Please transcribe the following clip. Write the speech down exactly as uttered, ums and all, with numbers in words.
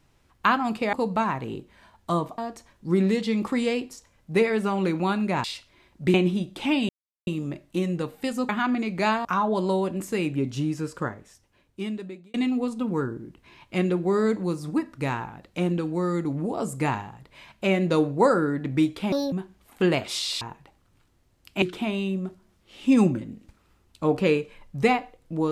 I don't care what body of what religion creates, there is only one God. And he came in the physical. How many gods? Our Lord and Savior, Jesus Christ. In the beginning was the Word, and the Word was with God, and the Word was God, and the Word became flesh and became human. Okay, that was